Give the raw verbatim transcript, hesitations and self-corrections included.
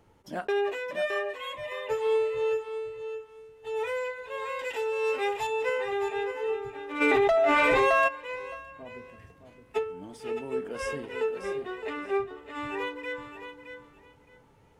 Ja. Ja. Nossa, é boa e cacete, cacete.